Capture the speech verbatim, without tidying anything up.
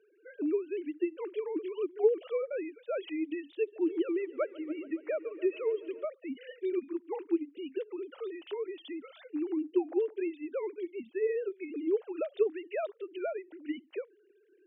Nos invités tenteront de répondre. Il s'agit des économies bâties des cadres d'échange de partis et notre plan politique pour une transition lucide. Nous, Togo, président du lycée, l'Union pour la sauvegarde de la République.